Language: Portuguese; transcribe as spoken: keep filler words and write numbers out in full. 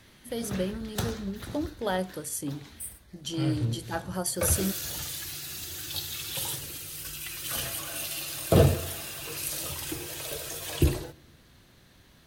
Fez bem um nível muito completo, assim, de de estar com o raciocínio.